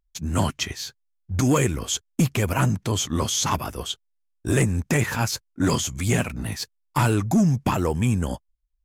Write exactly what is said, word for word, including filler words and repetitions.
noches, duelos y quebrantos los sábados, lentejas los viernes, algún palomino